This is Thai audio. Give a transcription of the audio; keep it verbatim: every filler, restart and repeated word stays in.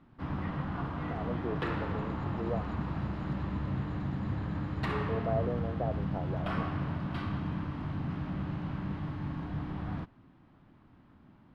มันอยู่ที่ตรงนี้เรื่องดูไปเรื่องนั้นได้เป็นข่าวใหญ่